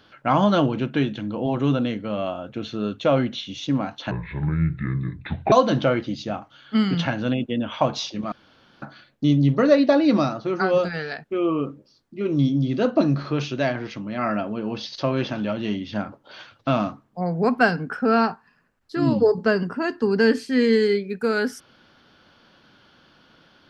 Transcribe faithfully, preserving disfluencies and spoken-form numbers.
然后呢，我就对整个欧洲的那个就是教育体系嘛，产生了一点点就高等教育体系啊，嗯，就产生了一点点好奇嘛。你你不是在意大利嘛，所以说就就你你的本科时代是什么样的？我我稍微想了解一下。嗯，哦，我本科就我本科读的是一个